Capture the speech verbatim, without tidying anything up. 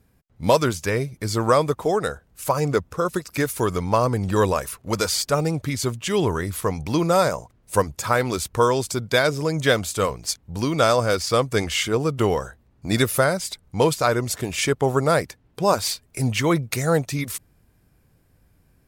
Mother's Day is around the corner. Find the perfect gift for the mom in your life with a stunning piece of jewelry from Blue Nile. From timeless pearls to dazzling gemstones, Blue Nile has something she'll adore. Need it fast? Most items can ship overnight. Plus, enjoy guaranteed